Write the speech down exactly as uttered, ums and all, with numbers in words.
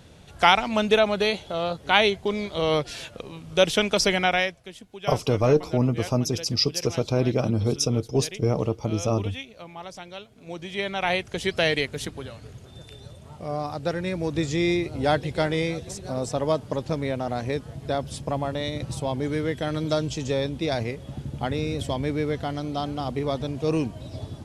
Auf der Wallkrone befand sich zum Schutz der Verteidiger eine hölzerne Brustwehr oder Palisade. आदरणीय मोदीजी या ठिकाणी सर्वात प्रथम येणार आहेत। त्याचप्रमाणे स्वामी विवेकानंदांची जयंती आहे आणि स्वामी विवेकानंदांना अभिवादन करून